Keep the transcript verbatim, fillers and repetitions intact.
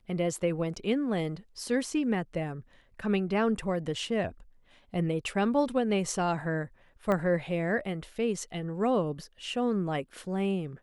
And as they went inland, Circe met them, coming down toward the ship. And they trembled when they saw her, for her hair and face and robes shone like flame.